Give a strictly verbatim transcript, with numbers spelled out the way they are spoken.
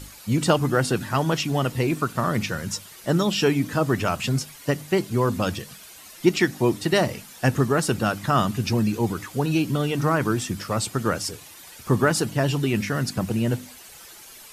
You tell Progressive how much you want to pay for car insurance, and they'll show you coverage options that fit your budget. Get your quote today at Progressive dot com to join the over twenty-eight million drivers who trust Progressive. Progressive Casualty Insurance Company and